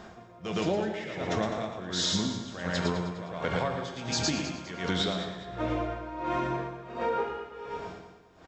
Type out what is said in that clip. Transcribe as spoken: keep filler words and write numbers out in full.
The Flourish truck offers smooth transfer but harvesting speed if desired.